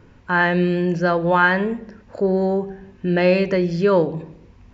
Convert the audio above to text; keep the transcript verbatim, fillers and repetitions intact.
I'm the one who made you.